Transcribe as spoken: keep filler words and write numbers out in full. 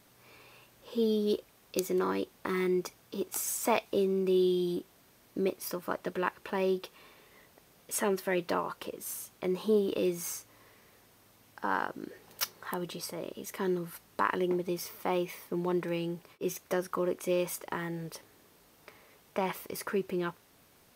He is a knight, and it's set in the midst of like the Black Plague. It sounds very dark. It's and he is um how would you say it? He's kind of battling with his faith and wondering, is does God exist, and death is creeping up